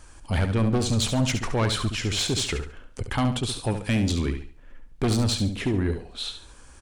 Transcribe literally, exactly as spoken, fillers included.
I had done business once or twice with your sister, the Countess of Ainsley, business in curios.